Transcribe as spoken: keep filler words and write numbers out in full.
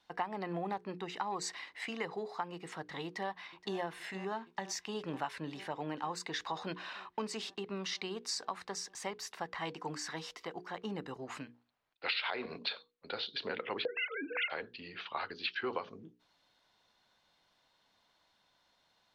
vergangenen Monaten durchaus viele hochrangige Vertreter eher für als gegen Waffenlieferungen ausgesprochen und sich eben stets auf das Selbstverteidigungsrecht der Ukraine berufen. Das scheint, und das ist mir, glaube ich, scheint die Frage sich für Waffen